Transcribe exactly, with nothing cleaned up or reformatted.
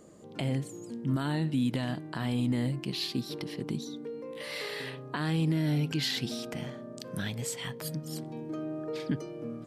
es mal wieder eine Geschichte für dich. Eine Geschichte meines Herzens.